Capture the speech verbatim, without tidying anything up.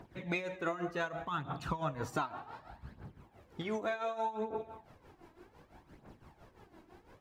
બે ત્રણ ચાર પાંચ છ અને સાત. You have